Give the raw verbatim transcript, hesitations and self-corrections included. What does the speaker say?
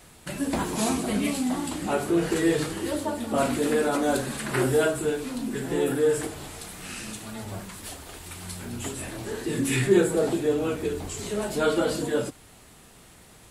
Acum că ești partenera mea de viață, că te iubesc, te iubesc atât de mult că mi-aș da și viața.